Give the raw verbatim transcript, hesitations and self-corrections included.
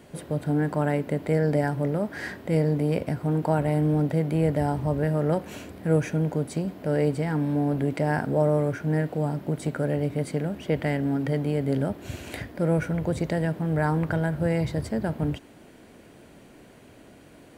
প্রথমে কড়াইতে তেল দেওয়া হলো, তেল দিয়ে এখন কড়াইয়ের মধ্যে দিয়ে দেওয়া হবে হলো রসুন কুচি। তো এই যে আম্মু দুইটা বড় রসুনের কোয়া কুচি করে রেখেছিল সেটা এর মধ্যে দিয়ে দিল। তো রসুন কুচিটা যখন ব্রাউন কালার হয়ে এসেছে তখন